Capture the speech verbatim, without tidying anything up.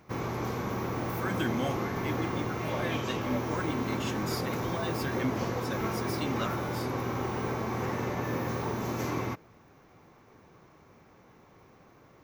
Furthermore, it would be required that importing nations stabilize their imports at existing levels.